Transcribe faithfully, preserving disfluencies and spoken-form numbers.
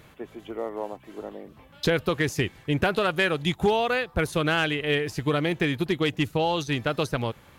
festeggerò a Roma sicuramente. Certo che sì. Intanto davvero di cuore, personali e sicuramente di tutti quei tifosi, intanto stiamo